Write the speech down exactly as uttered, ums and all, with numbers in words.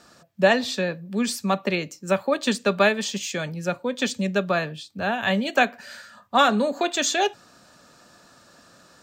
Дальше будешь смотреть. Захочешь, добавишь еще. Не захочешь, не добавишь. Да? Они так, а, ну хочешь это?